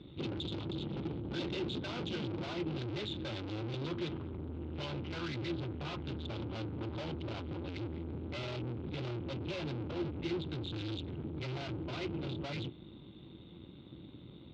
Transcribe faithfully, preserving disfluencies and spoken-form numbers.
It's not just Biden and his family. I mean, look at John Kerry, his adopted son, if I recall properly. And, you know, again, in both instances, you have Biden as vice